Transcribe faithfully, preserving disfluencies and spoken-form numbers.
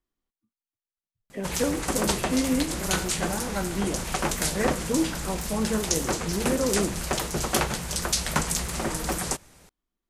El seu domicili radicarà a Gandia, carrer Duc Alfons el Vell, número u.